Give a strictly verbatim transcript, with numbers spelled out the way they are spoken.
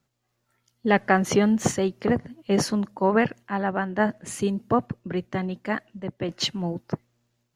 La canción "Sacred" es un cover a la banda synthpop británica Depeche Mode.